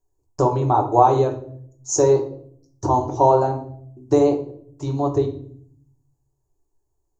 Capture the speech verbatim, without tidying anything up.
Tommy Maguire. C. Tom Holland. D. Timothy